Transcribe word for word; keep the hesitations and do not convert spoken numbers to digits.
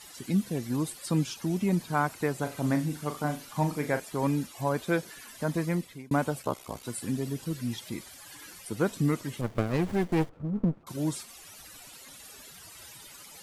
zu Interviews zum Studientag der Sakramentenkongregation heute unter dem Thema Das Wort Gottes in der Liturgie steht. So wird möglicherweise der Friedensgruß